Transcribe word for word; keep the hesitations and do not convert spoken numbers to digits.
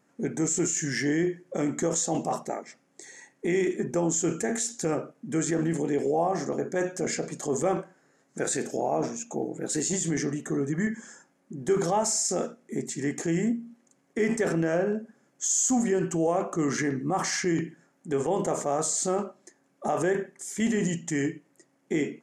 de ce sujet, un cœur sans partage. Et dans ce texte, deuxième livre des rois, je le répète, chapitre vingt, verset trois jusqu'au verset six, mais je lis que le début, « De grâce est-il écrit, Éternel, souviens-toi que j'ai marché devant ta face avec fidélité et